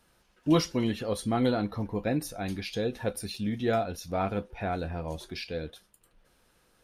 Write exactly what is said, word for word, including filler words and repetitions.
Ursprünglich aus Mangel an Konkurrenz eingestellt, hat sich Lydia als wahre Perle herausgestellt.